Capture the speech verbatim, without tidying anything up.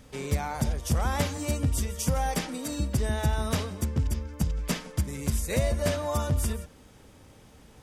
They are trying to track me down. They say they want to